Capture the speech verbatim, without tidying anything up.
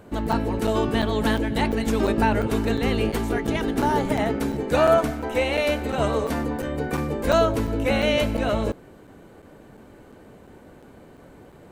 The platform gold medal round her neck, then she'll whip out her ukulele and start jamming my head. Go, Kate, go. Go, Kate, go.